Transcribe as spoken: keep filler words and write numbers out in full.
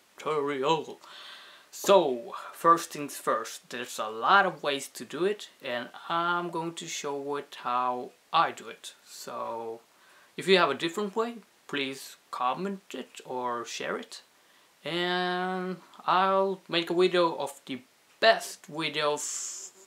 tutorial. So, first things first, there's a lot of ways to do it, and I'm going to show it how I do it. So, if you have a different way, please comment it or share it, and I'll make a video of the best videos